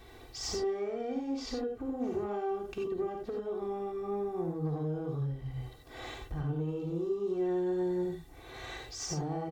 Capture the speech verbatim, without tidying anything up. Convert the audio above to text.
C'est ce pouvoir qui doit te rendre heureux. Par les liens sacrés.